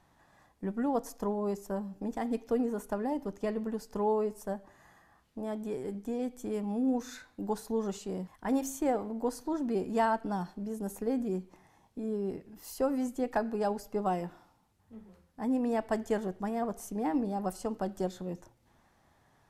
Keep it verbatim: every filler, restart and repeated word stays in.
Люблю вот строиться. Меня никто не заставляет, вот я люблю строиться. У меня дети, муж, госслужащие. Они все в госслужбе, я одна, бизнес-леди. И все везде как бы я успеваю. Угу. Они меня поддерживают. Моя вот семья меня во всем поддерживает.